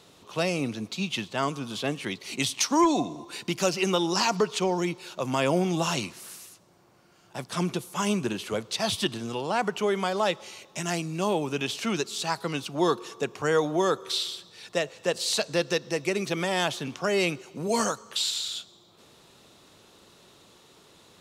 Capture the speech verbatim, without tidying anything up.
claims and teaches down through the centuries is true, because in the laboratory of my own life, I've come to find that it's true. I've tested it in the laboratory of my life, and I know that it's true, that sacraments work, that prayer works, that, that, that, that, that getting to Mass and praying works.